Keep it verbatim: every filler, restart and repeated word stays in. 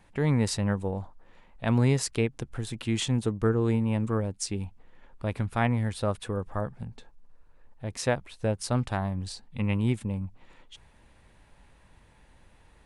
During this interval, Emily escaped the persecutions of Bertolini and Verezzi by confining herself to her apartment, except that sometimes, in an evening,